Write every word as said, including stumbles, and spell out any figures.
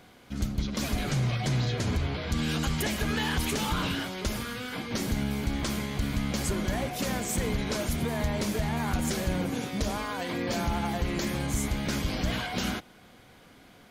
So they can't see this pain that's in my eyes.